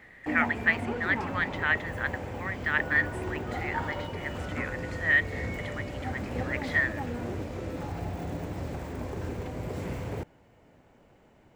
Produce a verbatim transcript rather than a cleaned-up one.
Currently facing ninety-one charges under four indictments linked to alleged attempts to overturn the twenty twenty election.